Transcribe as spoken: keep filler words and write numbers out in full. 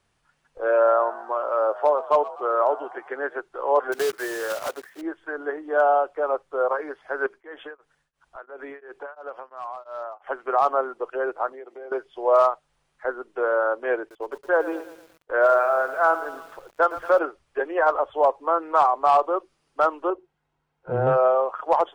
صوت عضوة الكنيسة أورلي ليفي أبكسيس اللي هي كانت رئيس حزب كيشر الذي تآلف مع حزب العمل بقيادة عمير بيرس وحزب ميرس. وبالتالي الآن تم فرز جميع الأصوات، من مع مع ضد من ضد. واحد